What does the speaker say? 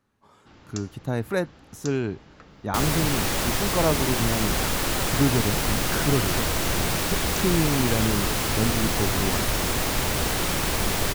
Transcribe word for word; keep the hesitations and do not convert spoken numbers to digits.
그 기타의 프렛을 양손 손가락으로 그냥 두들겨댔습니다. 그러죠. 탭튜닝이라는 연주 기법으로